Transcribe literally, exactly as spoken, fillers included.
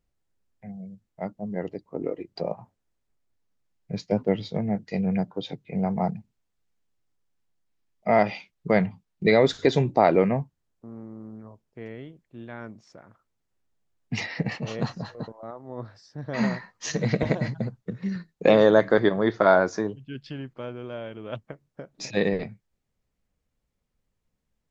Mm, Va a cambiar de color y todo. Esta persona tiene una cosa aquí en la mano. Ay, bueno, digamos que es un palo, ¿no? Mm, ok, lanza. Eso, vamos. Sí. Eh, la cogió muy fácil. Mucho chiripazo, la verdad. Sí.